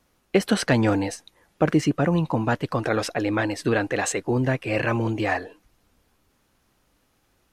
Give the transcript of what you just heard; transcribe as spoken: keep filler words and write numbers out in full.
Estos cañones participaron en combate contra los alemanes durante la Segunda Guerra Mundial.